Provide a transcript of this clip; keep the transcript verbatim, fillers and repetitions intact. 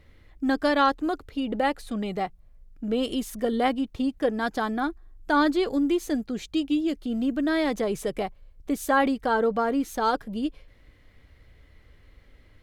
नकारात्मक फीडबैक सुने दा ऐ। में इस गल्लै गी ठीक करना चाह्न्नां तां जे उं'दी संतुश्टि गी यकीनी बनाया जाई सकै ते साढ़ी कारोबारी साख गी